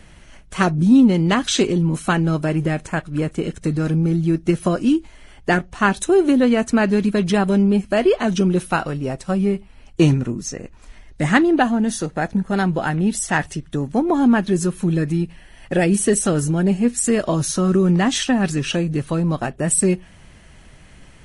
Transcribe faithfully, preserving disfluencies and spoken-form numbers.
تبیین نقش علم و فناوری در تقویت اقتدار ملی و دفاعی در پرتو ولایت مداری و جوان محوری از جمله فعالیت‌های امروزه. به همین بهانه صحبت می‌کنم با امیر سرتیپ دوم محمد رضا فولادی، رئیس سازمان حفظ آثار و نشر ارزش‌های دفاع مقدس